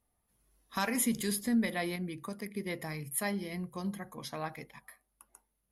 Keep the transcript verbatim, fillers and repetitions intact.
Jarri zituzten beraien bikotekide eta hiltzaileen kontrako salaketak.